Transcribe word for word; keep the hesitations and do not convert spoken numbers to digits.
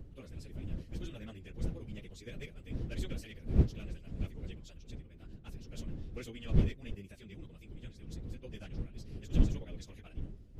todas las de la serie Fariña, después de una demanda interpuesta por Ubiña que considera degradante la visión de la serie que refleja los clanes del narcotráfico gallego en los años ochenta y noventa hacia su persona. Por eso Ubiña pide una indemnización de uno coma cinco millones de euros en concepto de daños morales. Escuchamos a su abogado, que es Jorge Paladino.